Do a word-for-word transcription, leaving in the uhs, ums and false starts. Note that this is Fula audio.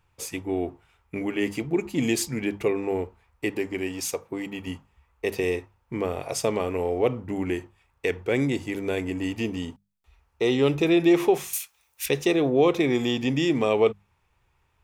sigo nguleki ɓurki lesɗude tolno e degré sappo e ɗiɗi ete ma asamano waddule e bange hirnage leydi ndi e yontere nde fof feccere wotere leydi ndi ma wad